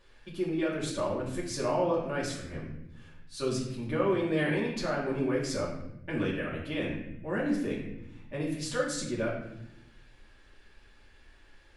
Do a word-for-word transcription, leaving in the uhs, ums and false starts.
He can the other stall and fix it all up nice for him, so as he can go in there anytime when he wakes up and lay down again, or anything. And if he starts to get up,